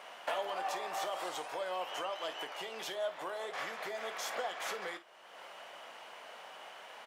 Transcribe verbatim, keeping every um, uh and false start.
Now when a team suffers a playoff drought like the Kings have, Greg, you can expect some...